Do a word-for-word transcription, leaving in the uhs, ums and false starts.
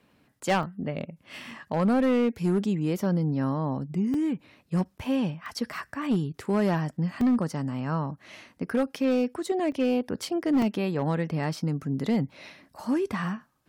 네. 언어를 배우기 위해서는요, 늘 옆에 아주 가까이 두어야 하는 거잖아요. 근데 그렇게 꾸준하게 또 친근하게 영어를 대하시는 분들은 거의 다